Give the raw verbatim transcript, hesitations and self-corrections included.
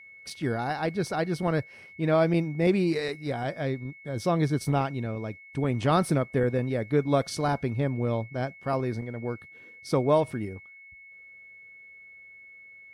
next year. I, I just, I just want to, you know, I mean, maybe, uh, yeah, I, I, as long as it's not, you know, like Dwayne Johnson up there, then yeah, good luck slapping him, Will. That probably isn't going to work so well for you.